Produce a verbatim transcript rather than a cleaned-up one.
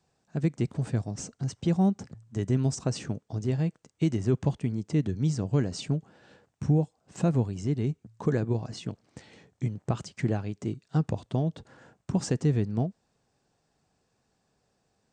avec des conférences inspirantes, des démonstrations en direct et des opportunités de mise en relation pour favoriser les collaborations. Une particularité importante pour cet événement